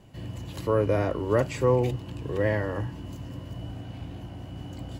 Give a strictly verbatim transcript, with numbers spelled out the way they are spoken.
for that retro rare.